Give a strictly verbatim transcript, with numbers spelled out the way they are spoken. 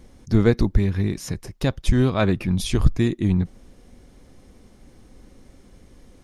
devait opérer cette capture avec une sûreté et une